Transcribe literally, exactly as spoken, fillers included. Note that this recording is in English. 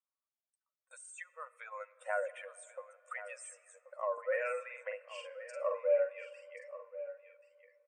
The supervillain characters from the previous season are rarely mentioned or rarely appear.